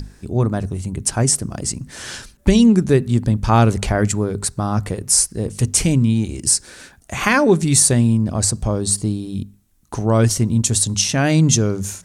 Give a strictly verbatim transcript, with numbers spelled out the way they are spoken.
You automatically think it tastes amazing. Being that you've been part of the Carriageworks markets for ten years, how have you seen, I suppose, the growth in interest and change of